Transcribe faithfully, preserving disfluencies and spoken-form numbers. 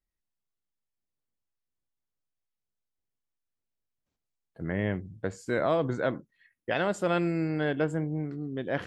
تمام، بس اه بس يعني مثلا لازم من الاخر